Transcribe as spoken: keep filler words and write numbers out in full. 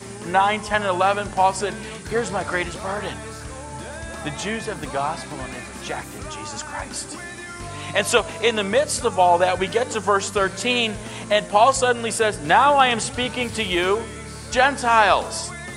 nine, ten, and eleven, Paul said, here's my greatest burden. The Jews have the gospel and they've rejected Jesus Christ. And so in the midst of all that, we get to verse thirteen, and Paul suddenly says, now I am speaking to you, Gentiles.